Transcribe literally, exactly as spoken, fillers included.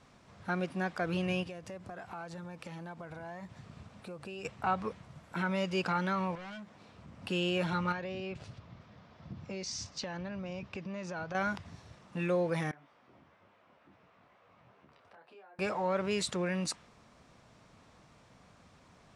हम इतना कभी नहीं कहते, पर आज हमें कहना पड़ रहा है, क्योंकि अब हमें दिखाना होगा कि हमारे इस चैनल में कितने ज़्यादा लोग हैं, ताकि आगे और भी स्टूडेंट्स